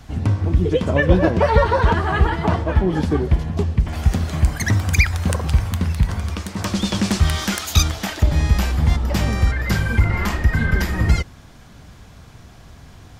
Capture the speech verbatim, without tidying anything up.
緊張した。あ、みんなも。あ、ポーズしてる。